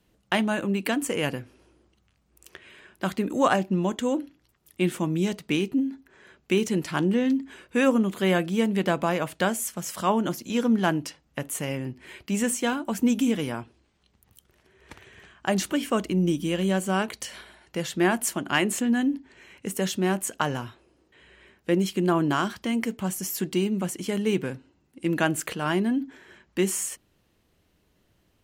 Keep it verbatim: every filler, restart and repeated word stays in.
Einmal um die ganze Erde. Nach dem uralten Motto, informiert beten, betend handeln, hören und reagieren wir dabei auf das, was Frauen aus ihrem Land erzählen. Dieses Jahr aus Nigeria. Ein Sprichwort in Nigeria sagt, der Schmerz von Einzelnen ist der Schmerz aller. Wenn ich genau nachdenke, passt es zu dem, was ich erlebe. Im ganz Kleinen bis